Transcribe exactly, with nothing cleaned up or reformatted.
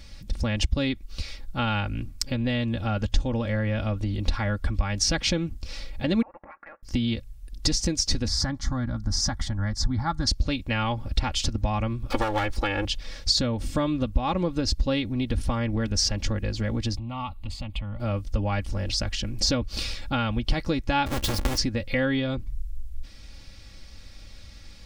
flange plate, um, and then uh, the total area of the entire combined section. And then we the distance to the centroid of the section, right? So we have this plate now attached to the bottom of our wide flange. So from the bottom of this plate, we need to find where the centroid is, right? Which is not the center of the wide flange section. So um, we calculate that, which is basically the area